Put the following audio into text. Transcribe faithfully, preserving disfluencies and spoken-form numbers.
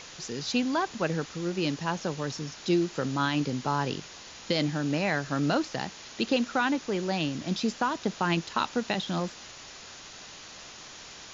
She loved what her Peruvian Paso horses do for mind and body. Then her mare, Hermosa, became chronically lame, and she sought to find top professionals